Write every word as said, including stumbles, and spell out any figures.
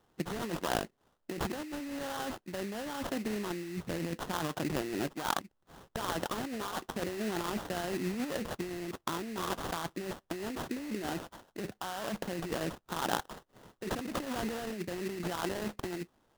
Again, is that if you go for Ross, they may also be my new favorite travel companion as well. Guys, I'm not kidding when I say you will experience unmatched softness and smoothness with all of Cozy Earth's products. The temperature-regulating bamboo joggers and